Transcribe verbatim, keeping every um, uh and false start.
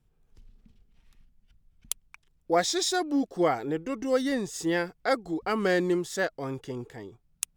Wɔahyehyɛ buuku a ne dodoɔ yɛ nsia agu Ama anim sɛ ɔnkenkan.